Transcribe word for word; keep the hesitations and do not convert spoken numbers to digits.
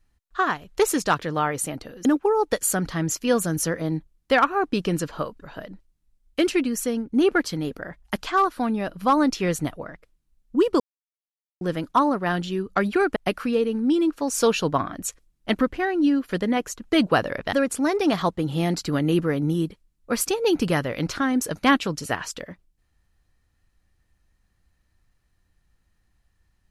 Hi, this is Doctor Laurie Santos. In a world that sometimes feels uncertain, there are beacons of hope. Introducing Neighbor to Neighbor, a California volunteers network. We believe living all around you are your best at creating meaningful social bonds and preparing you for the next big weather event. Whether it's lending a helping hand to a neighbor in need or standing together in times of natural disaster,